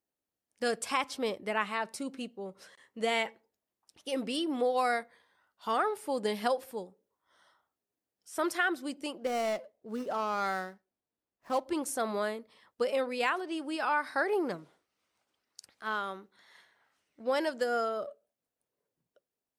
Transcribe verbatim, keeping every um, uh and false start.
the attachment that I have to people that can be more harmful than helpful. Sometimes we think that we are helping someone, but in reality, we are hurting them. Um, one of the